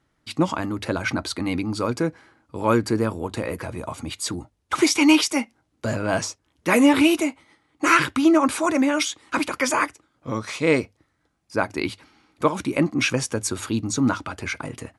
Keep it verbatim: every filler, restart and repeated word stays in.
nicht noch einen Nutella-Schnaps genehmigen sollte, rollte der rote L K W auf mich zu. »Du bist der Nächste!« »Bei was?« »Deine Rede! Nach Biene und vor dem Hirsch, habe ich doch gesagt!« »Okay«, sagte ich, worauf die Entenschwester zufrieden zum Nachbartisch eilte.